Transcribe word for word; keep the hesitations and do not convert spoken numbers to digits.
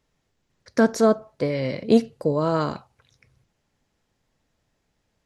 二つあって、一個は、